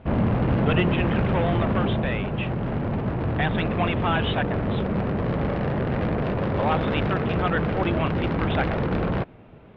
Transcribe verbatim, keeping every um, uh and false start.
Good engine control on the first stage. Passing twenty-five seconds. Velocity thirteen forty-one feet per second.